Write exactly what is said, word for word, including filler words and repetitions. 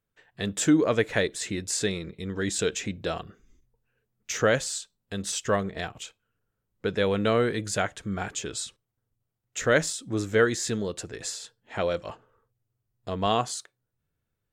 and two other capes he had seen in research he'd done, Tress and Strung Out, but there were no exact matches. Tress was very similar to this, however. A mask,